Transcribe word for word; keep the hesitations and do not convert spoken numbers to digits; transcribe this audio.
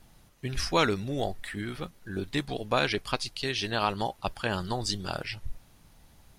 Une fois le mou en cuve, le débourbage est pratiqué généralement après un enzymage.